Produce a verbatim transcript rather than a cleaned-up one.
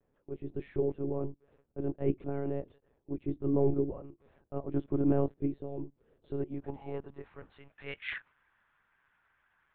which is the shorter one, and an A clarinet, which is the longer one. Uh, I'll just put a mouthpiece on so that you can hear the difference in pitch.